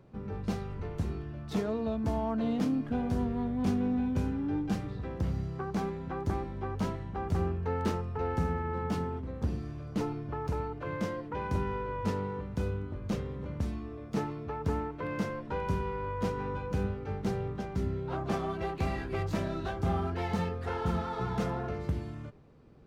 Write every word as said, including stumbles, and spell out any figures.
till the morning comes. I'm gonna give you till the morning comes.